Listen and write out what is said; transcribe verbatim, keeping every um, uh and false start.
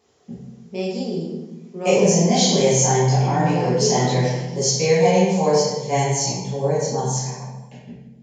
It was initially assigned to Army Group Center, with a spearheading force advancing towards Moscow.